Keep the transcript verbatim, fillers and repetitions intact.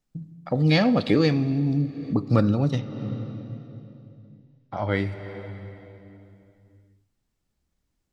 Ổng ngáo mà kiểu em bực mình luôn á chị. Ôi